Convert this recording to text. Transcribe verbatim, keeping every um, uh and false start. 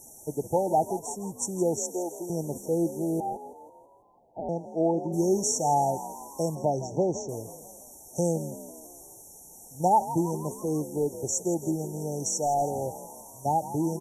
for the bowl. I could see T O still being the favorite and or the A side and vice versa. Him not being the favorite but still being the A side, or not being